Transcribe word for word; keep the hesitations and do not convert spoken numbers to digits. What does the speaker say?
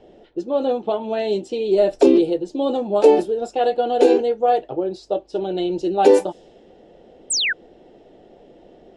There's more than one way in T F T here. There's more than one, because with my scattergun not aiming it right, I won't stop till my name's in lights. The